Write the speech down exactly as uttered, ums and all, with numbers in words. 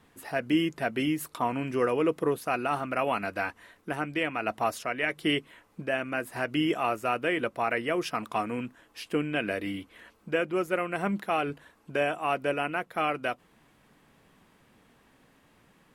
مذهبي تبعیض قانون جوړولو پروسه لا هم روانه ده. له همدې امله په استرالیا کې د مذهبي ازادۍ لپاره یو شان قانون شتون نه لري. د دوه زره و نهم کال د عادلانه کار د